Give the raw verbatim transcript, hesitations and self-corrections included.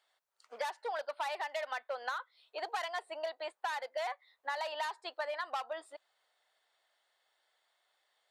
Just உங்களுக்கு five hundred மட்டும் தான். இது பாருங்க சிங்கிள் பீஸ் தான் இருக்கு. நல்ல இலாஸ்டிக் பாத்தீங்கன்னா பபிள்ஸ்